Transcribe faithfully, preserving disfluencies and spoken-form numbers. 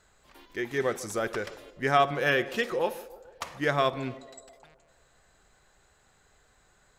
Geh, geh mal zur Seite. Wir haben äh, Kickoff. Wir haben